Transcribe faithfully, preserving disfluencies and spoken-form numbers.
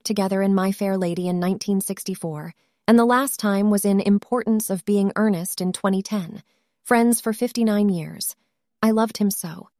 together in My Fair Lady in nineteen sixty-four, and the last time was in Importance of Being Earnest in twenty ten. Friends for fifty-nine years. I loved him so.